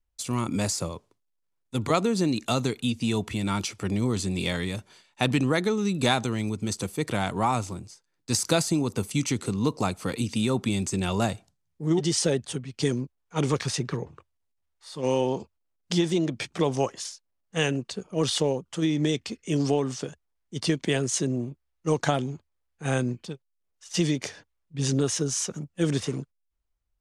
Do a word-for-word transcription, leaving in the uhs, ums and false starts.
restaurant mess up. The brothers and the other Ethiopian entrepreneurs in the area had been regularly gathering with Mister Fikra at Roslyn's, discussing what the future could look like for Ethiopians in L A. We decided to become advocacy group, so giving people a voice, and also to make involve Ethiopians in local and civic businesses and everything.